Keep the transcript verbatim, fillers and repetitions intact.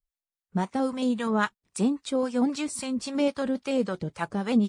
また梅色は全長よんじゅっセンチメートル程度と高紅